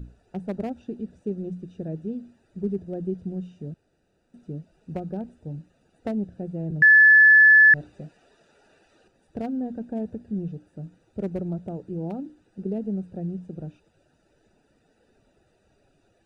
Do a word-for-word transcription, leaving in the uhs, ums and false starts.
а собравший их все вместе чародей будет владеть мощью, богатством, станет хозяином смерти. Странная какая-то книжица, пробормотал Иоанн, глядя на страницы брошюры.